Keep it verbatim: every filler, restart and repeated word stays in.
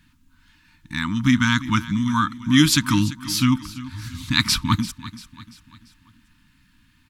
And we'll be back with more musical soup next Wednesday.